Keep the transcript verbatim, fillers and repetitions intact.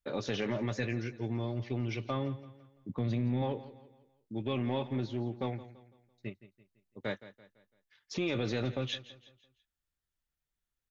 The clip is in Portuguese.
Ou seja, uma, uma série, no, uma, um filme no Japão, o cãozinho morre, o dono morre, mas o cão. Sim, ok. Sim, é baseado em fatos.